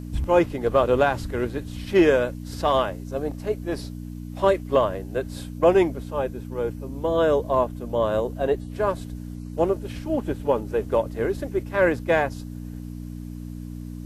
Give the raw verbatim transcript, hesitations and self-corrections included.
striking about Alaska is its sheer size. I mean, take this pipeline that's running beside this road for mile after mile, and it's just one of the shortest ones they've got here. It simply carries gas